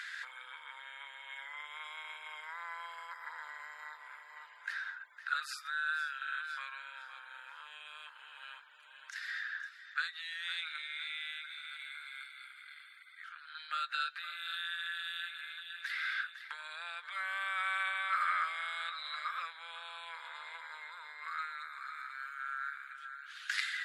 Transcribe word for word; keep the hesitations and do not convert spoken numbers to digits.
دست مرا بگیر مددی باب الهوای